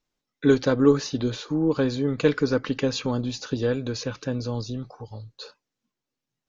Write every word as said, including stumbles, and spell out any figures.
Le tableau ci-dessous résume quelques applications industrielles de certaines enzymes courantes.